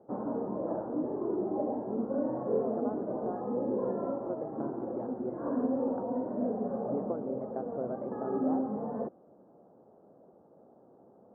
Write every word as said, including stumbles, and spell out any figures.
protestantisia kirkollisuutta. Kirkonmiehet katsoivat, että oli välttämättä